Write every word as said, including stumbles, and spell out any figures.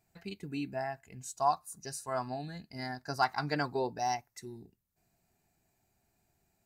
Happy to be back in stock just for a moment, yeah, because like I'm gonna go back to